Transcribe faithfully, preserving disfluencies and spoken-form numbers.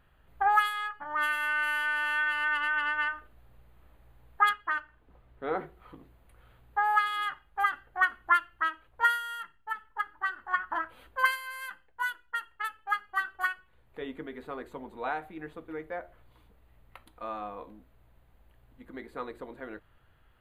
Huh? Okay, you can make it sound like someone's laughing or something like that. Um, you can make it sound like someone's having a